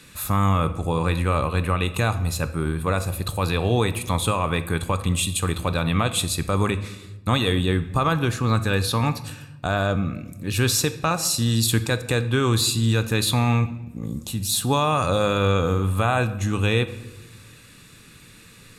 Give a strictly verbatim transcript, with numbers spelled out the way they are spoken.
fin pour réduire, réduire l'écart, mais ça peut, voilà, ça fait trois zéro et tu t'en sors avec trois clean sheets sur les trois derniers matchs et c'est pas volé. Non, il y a eu, il y a eu pas mal de choses intéressantes. Euh, je sais pas si ce quatre quatre deux, aussi intéressant qu'il soit, euh, va durer.